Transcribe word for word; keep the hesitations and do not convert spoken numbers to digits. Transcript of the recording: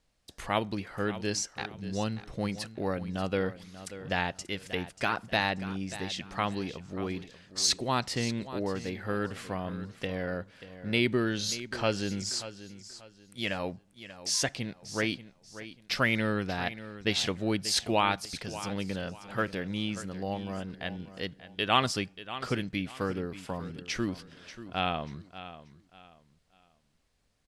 probably heard this at one point or another, that if they've got bad knees, they should probably avoid squatting, or they heard from their neighbors, cousins, you know, second-rate trainer that they should avoid squats because it's only going to hurt their knees in the long run, and it, it honestly couldn't be further from the truth. Um,